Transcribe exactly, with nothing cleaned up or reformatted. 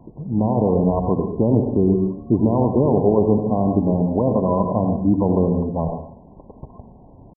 Modern operative dentistry is now available as an on-demand webinar on Viva Learning One.